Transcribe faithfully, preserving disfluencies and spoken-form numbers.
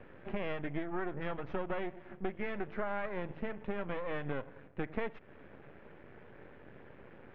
can to get rid of him, and so they began to try and tempt him and uh, to catch